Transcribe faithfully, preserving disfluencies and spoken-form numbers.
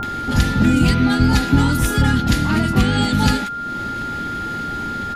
بيضمن لك نصرة على كل خط.